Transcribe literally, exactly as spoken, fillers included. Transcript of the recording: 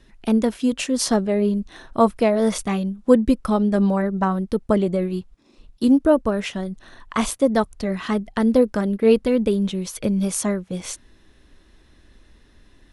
and the future sovereign of Gerolstein would become the more bound to Polidori, in proportion as the doctor had undergone greater dangers in his service.